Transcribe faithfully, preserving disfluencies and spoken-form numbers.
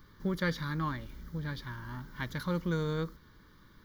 พูดช้าๆหน่อยพูดช้าๆหายใจเข้าลึกๆ